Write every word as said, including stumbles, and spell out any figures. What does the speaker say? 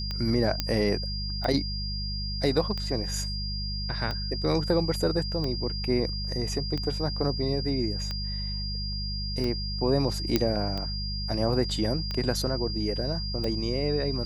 Mira, eh, hay, hay dos opciones. Ajá. Siempre me gusta conversar de esto a mí porque eh, siempre hay personas con opiniones divididas. Eh, podemos ir a, a Nevados de Chillán, que es la zona cordillerana, donde hay nieve, hay